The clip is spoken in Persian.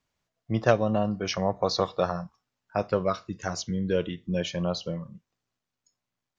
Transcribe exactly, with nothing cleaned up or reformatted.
می‌توانند به شما پاسخ دهند، حتی وقتی تصمیم دارید ناشناس بمانید.